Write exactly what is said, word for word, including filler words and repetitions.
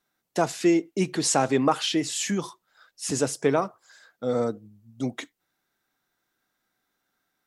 tu as fait et que ça avait marché sur ces aspects-là. Euh, donc,